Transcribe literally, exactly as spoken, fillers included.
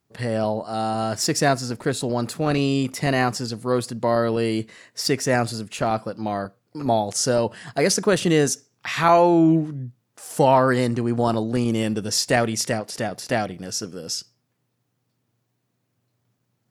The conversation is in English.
Pale, uh, six ounces of Crystal one twenty, ten ounces of roasted barley, six ounces of chocolate mar- malt. So I guess the question is, how far in do we want to lean into the stouty, stout, stout, stoutiness of this?